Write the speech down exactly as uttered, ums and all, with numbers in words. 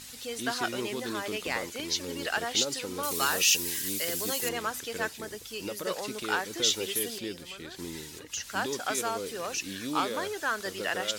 bir kez daha önemli hale geldi. Şimdi bir araştırma var. Buna göre maske takmadaki yüzde onluk artış virüsün yayılımını üç kat azaltıyor. Almanya'dan da bir araştırma